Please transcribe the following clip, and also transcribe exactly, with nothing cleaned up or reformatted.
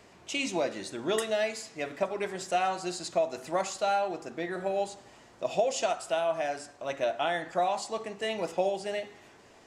Cheese wedges, they're really nice. You have a couple different styles. This is called the thrush style with the bigger holes. The hole shot style has like an iron cross looking thing with holes in it.